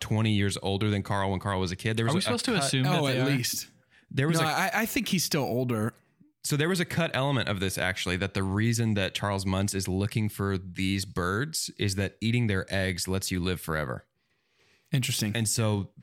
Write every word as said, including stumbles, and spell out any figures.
twenty years older than Carl when Carl was a kid. There was Are we a, supposed a to cut, assume that Oh, at are? least. There was no, a, I, I think he's still older. So there was a cut element of this, actually, that the reason that Charles Muntz is looking for these birds is that eating their eggs lets you live forever. Interesting. And so